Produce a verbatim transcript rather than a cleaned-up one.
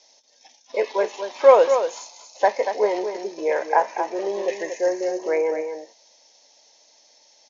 It was Prost's second win for the year after winning the Brazilian Grand